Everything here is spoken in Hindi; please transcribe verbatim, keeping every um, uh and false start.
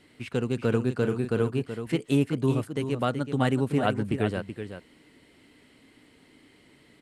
करोगे करोगे करोगे करोगे फिर एक दो हफ्ते के बाद ना तुम्हारी वो फिर आदत बिगड़ जाती।